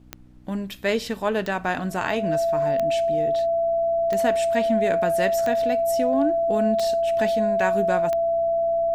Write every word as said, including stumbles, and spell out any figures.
und welche Rolle dabei unser eigenes Verhalten spielt. Deshalb sprechen wir über Selbstreflexion und sprechen darüber, was